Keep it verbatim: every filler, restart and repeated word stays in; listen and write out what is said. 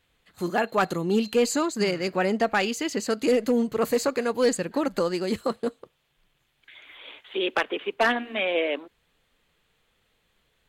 Juzgar cuatro mil quesos de, de cuarenta países, eso tiene todo un proceso que no puede ser corto, digo yo, ¿no? Sí, participan... Eh...